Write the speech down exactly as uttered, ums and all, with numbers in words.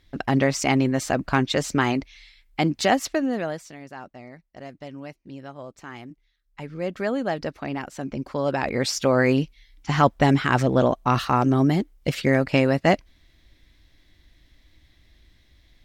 of understanding the subconscious mind. And just for the listeners out there that have been with me the whole time, I would really love to point out something cool about your story to help them have a little aha moment, if you're okay with it.